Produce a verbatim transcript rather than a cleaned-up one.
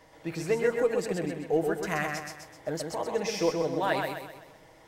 because then your equipment is going to be overtaxed, and it's probably going to shorten the life